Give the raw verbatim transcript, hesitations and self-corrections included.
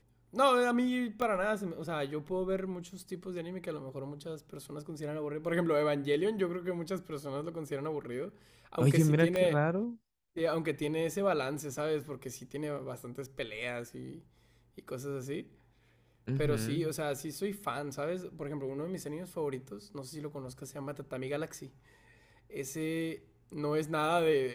No, a mí para nada, se me- o sea, yo puedo ver muchos tipos de anime que a lo mejor muchas personas consideran aburrido. Por ejemplo, Evangelion, yo creo que muchas personas lo consideran aburrido, aunque Oye, sí mira qué tiene, raro. sí, aunque tiene ese balance, ¿sabes? Porque sí tiene bastantes peleas y, y cosas así. Pero sí, Ujú. o sea, sí soy fan, ¿sabes? Por ejemplo, uno de mis animes favoritos, no sé si lo conozcas, se llama Tatami Galaxy. Ese no es nada de,